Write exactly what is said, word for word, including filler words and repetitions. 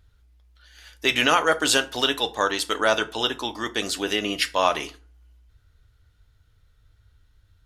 They do not represent political parties but rather political groupings within each body.